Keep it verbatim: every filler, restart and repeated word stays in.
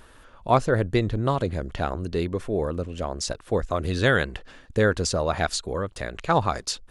Arthur had been to Nottingham town the day before Little John set forth on his errand, there to sell a half-score of tanned cowhides.